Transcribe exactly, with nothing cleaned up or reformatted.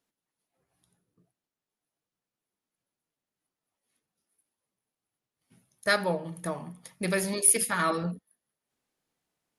Tá bom, então. Depois a gente se fala.